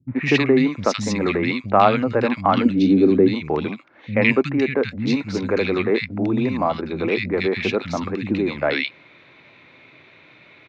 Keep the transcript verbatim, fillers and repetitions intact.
മനുഷ്യരുടെയും സസ്യങ്ങളുടെയും താഴ്ന്ന തരം അണുജീവികളുടെയും പോലും എൺപത്തിയെട്ട് ജീൻ ശൃംഖലകളുടെ ബൂലിയൻ മാതൃകകളെ ഗവേഷകർ സംഭരിക്കുകയുണ്ടായി.